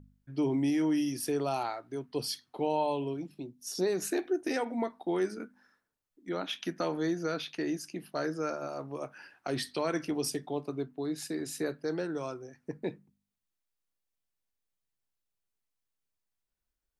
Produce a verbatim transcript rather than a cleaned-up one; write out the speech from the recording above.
dormiu e, sei lá, deu torcicolo, enfim, sempre tem alguma coisa. Eu acho que talvez, eu acho que é isso que faz a, a, a história que você conta depois ser, ser até melhor, né?